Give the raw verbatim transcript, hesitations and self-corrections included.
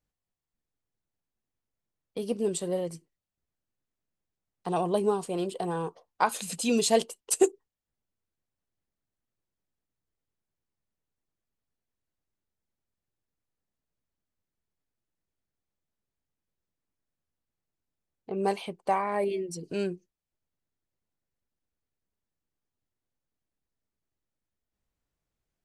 ايه جبنه مشلله دي؟ انا والله ما اعرف يعني إيه، مش انا عارفه الفطير مشلتت. الملح بتاعها ينزل. امم